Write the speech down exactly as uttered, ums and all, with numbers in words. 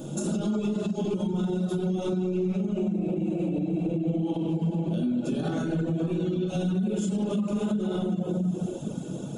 أم جعلوا لله شركاء